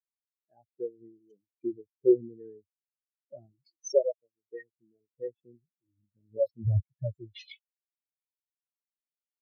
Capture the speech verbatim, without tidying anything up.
after we uh, do the preliminary um, setup of the dance and meditation. And welcome, Doctor Tucker.